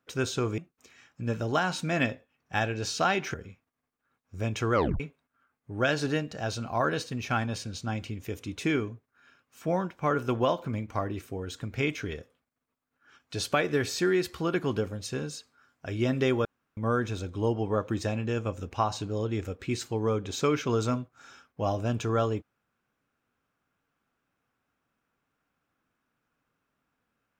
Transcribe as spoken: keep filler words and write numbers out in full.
to the Soviet, and at the last minute added a side tree. Venturelli, resident as an artist in China since nineteen fifty-two, formed part of the welcoming party for his compatriot. Despite their serious political differences, Allende was emerged as a global representative of the possibility of a peaceful road to socialism, while Venturelli